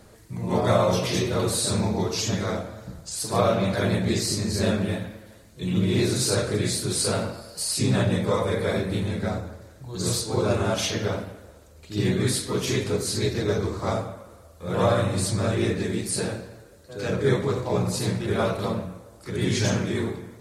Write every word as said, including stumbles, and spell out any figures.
Boga Očeta Vsemogočnega, stvarnika nebes in zemlje, in Jezusa Kristusa, Sina njegovega edinega, Gospoda našega, ki je bil spočet od Svetega Duha, rojen iz Marije Device, trpel pod Poncijem Pilatom, križan bil,